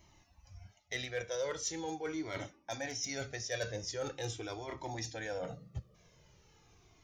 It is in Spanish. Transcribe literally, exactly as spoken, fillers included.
El libertador Simón Bolívar ha merecido especial atención en su labor como historiador.